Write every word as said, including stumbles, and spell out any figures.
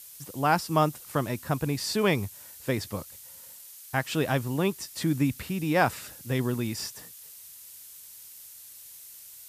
last month from a company suing Facebook. Actually, I've linked to the P D F they released